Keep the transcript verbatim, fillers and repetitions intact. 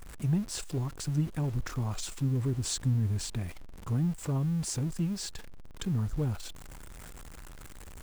Immense flocks of the albatross flew over the schooner this day, going from southeast to northwest.